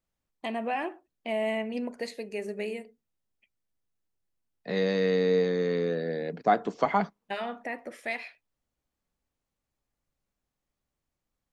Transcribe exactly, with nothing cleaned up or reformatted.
انا بقى آه مين مكتشف الجاذبية؟ آه بتاع التفاحة. اه، بتاع التفاح.